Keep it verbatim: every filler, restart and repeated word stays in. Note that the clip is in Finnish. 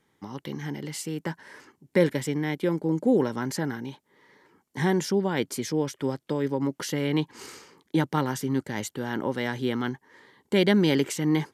Otin hänelle siitä. Pelkäsin näet jonkun kuulevan sanani. Hän suvaitsi suostua toivomukseeni ja palasi nykäistyään ovea hieman. Teidän mieliksenne,